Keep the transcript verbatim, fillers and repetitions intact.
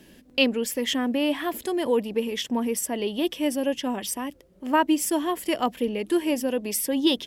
امروز سه‌شنبه هفتم اردیبهشت ماه سال هزار و چهارصد و بیست و هفتم آپریل دو هزار و بیست و یک